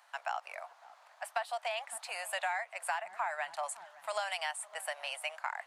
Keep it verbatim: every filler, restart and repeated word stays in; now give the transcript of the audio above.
on Bellevue. A special thanks to Zadart Exotic Car Rentals for loaning us this amazing car.